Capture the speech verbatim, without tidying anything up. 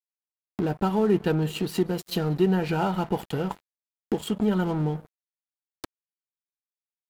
La parole est à Monsieur Sébastien Denaja, rapporteur, pour soutenir l'amendement.